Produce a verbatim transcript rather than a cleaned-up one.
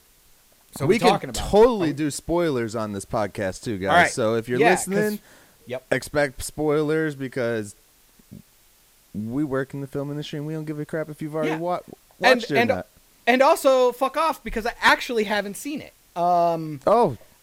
So we can about? totally oh. do spoilers on this podcast too, guys. Right. So if you're yeah, listening, yep. expect spoilers because we work in the film industry and we don't give a crap if you've already yeah. wa- watched and, it and, or not. And also, fuck off because I actually haven't seen it. Um, oh,